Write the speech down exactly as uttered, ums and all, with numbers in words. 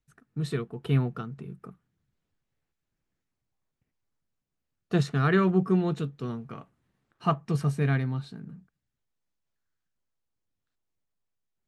ですか？むしろこう嫌悪感っていうか。確かにあれは僕もちょっとなんか、ハッとさせられましたね。なんか